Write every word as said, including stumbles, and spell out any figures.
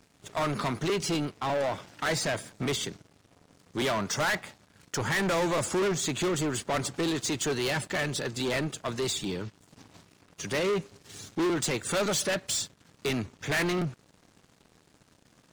on completing our I S A F mission. We are on track to hand over full security responsibility to the Afghans at the end of this year. Today, we will take further steps in planning